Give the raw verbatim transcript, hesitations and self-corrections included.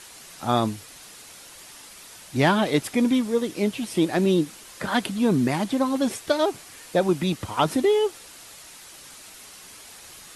Um, yeah, it's going to be really interesting. I mean, God, can you imagine all this stuff that would be positive?